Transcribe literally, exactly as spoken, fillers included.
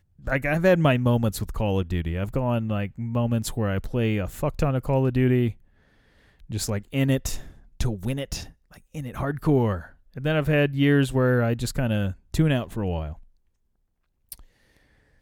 like I've had my moments with Call of Duty. I've gone like moments where I play a fuck ton of Call of Duty, just like in it to win it, like in it hardcore. And then I've had years where I just kind of tune out for a while.